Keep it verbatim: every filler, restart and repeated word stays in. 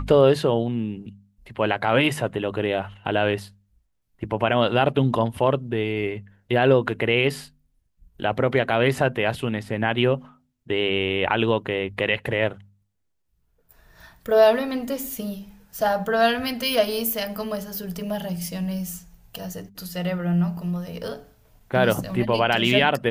todo eso un, tipo la cabeza te lo crea a la vez. Tipo para darte un confort de, de algo que crees, la propia cabeza te hace un escenario de algo que querés creer. Probablemente sí. O sea, probablemente y ahí sean como esas últimas reacciones que hace tu cerebro, ¿no? Como de, "Ugh", no Claro, sé, una tipo para electricidad. aliviarte.